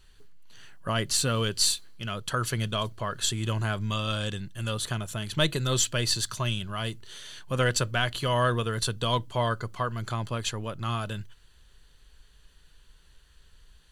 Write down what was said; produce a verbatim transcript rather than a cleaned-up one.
right? So it's, you know, turfing a dog park so you don't have mud and, and those kind of things, making those spaces clean, right? Whether it's a backyard, whether it's a dog park, apartment complex, or whatnot. And